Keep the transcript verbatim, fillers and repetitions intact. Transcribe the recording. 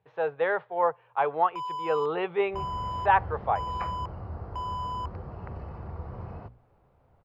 It says, therefore, I want you to be a living sacrifice.